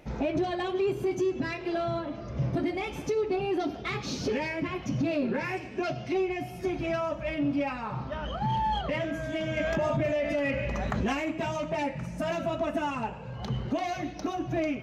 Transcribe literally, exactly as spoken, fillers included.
into our lovely city, Bangalore, for the next two days of action-packed games. Ranked the cleanest city of India. Yeah. Densely populated. Night out at Sarafa Bazaar. Gold Kulfi.